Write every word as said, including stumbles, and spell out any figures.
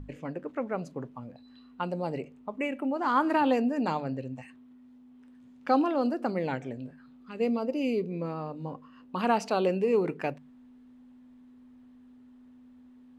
ஃபண்டுக்கு programs கொடுப்பாங்க அந்த மாதிரி. அப்படி இருக்கும்போது ஆந்திராலேருந்து நான் வந்திருந்தேன், கமல் வந்து தமிழ்நாட்டிலேருந்து, அதே மாதிரி ம மகாராஷ்டிராலேருந்து ஒரு கத்